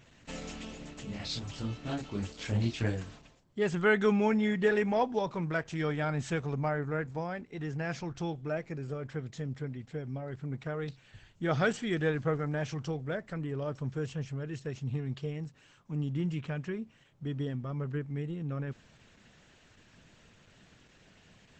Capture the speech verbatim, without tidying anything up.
National Talk with Trendy Trev. Yes, a very good morning, New Delhi mob. Welcome back to your yarning circle of Murray Grapevine. It is National Talk Black. It is I, Trevor Tim, Trendy Trev, Murray from the Curry. Your host for your daily program, National Talk Black, come to you live from First Nation radio station here in Cairns on your Dingy Country, B B M Bummer Brip Media, non-F.